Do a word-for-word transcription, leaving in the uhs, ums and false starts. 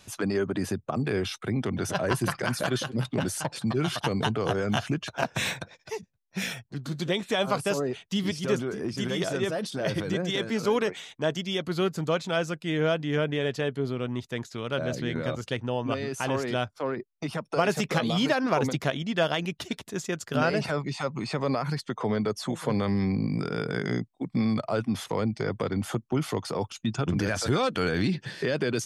wenn ihr über diese Bande springt und das Eis ist ganz frisch gemacht und es knirscht dann unter euren Schlittschuhen. Du, du, du denkst dir einfach, oh, dass die, die, die, das, die, die, die, die, die, die Episode, na, die, die Episode zum deutschen Eishockey hören, die hören die N H L-Episode nicht, denkst du, oder? Ja, Deswegen genau. kannst du es gleich nochmal machen. Nee, sorry, Alles klar. Sorry. Ich hab da, War das ich die K I dann? War das die K I, die da reingekickt ist jetzt gerade? Nee, ich habe ich hab, ich hab eine Nachricht bekommen dazu von einem äh, guten alten Freund, der bei den Fürth Bullfrogs auch gespielt hat. Und, und der, der das hört, oder wie? Ja, der das